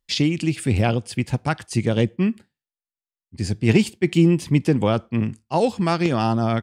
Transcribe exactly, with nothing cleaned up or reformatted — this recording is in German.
schädlich für Herz wie Tabakzigaretten. Und dieser Bericht beginnt mit den Worten: Auch Marihuana